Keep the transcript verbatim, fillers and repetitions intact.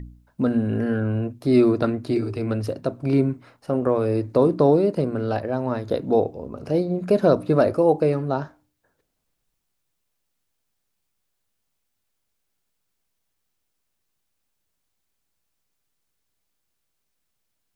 Mình chiều tầm chiều thì mình sẽ tập gym, xong rồi tối tối thì mình lại ra ngoài chạy bộ. Bạn thấy kết hợp như vậy có ok không ta?